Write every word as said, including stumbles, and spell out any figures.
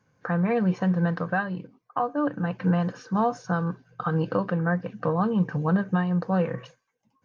primarily sentimental value, although it might command a small sum on the open market belonging to one of my employers.